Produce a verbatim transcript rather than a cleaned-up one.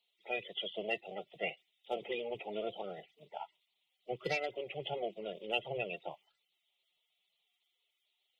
사회제출선의 병력부대 전투 임무 종료를 선언했습니다. 우크라이나군 총참모부는 이날 성명에서